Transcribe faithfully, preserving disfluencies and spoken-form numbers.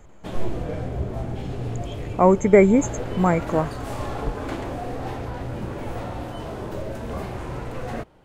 А у тебя есть майкла?